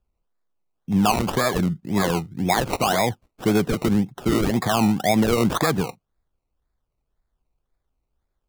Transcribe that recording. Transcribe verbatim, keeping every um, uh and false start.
mindset and, you know, lifestyle so that they can create income on their own schedule.